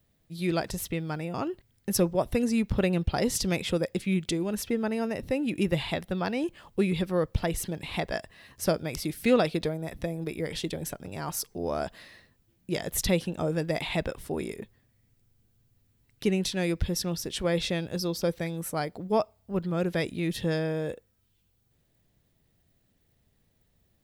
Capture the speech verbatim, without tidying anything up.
you like to spend money on. And so what things are you putting in place to make sure that if you do want to spend money on that thing, you either have the money or you have a replacement habit. So it makes you feel like you're doing that thing, but you're actually doing something else, or yeah, it's taking over that habit for you. Getting to know your personal situation is also things like what would motivate you to